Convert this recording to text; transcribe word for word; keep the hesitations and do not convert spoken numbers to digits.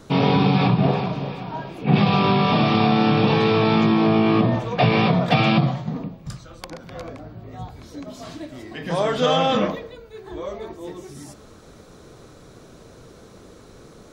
Pardon.